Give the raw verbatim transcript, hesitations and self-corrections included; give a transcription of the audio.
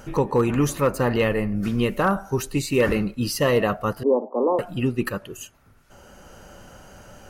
Freskoko ilustratzailearen bineta justiziaren izaera patriarkala irudikatuz.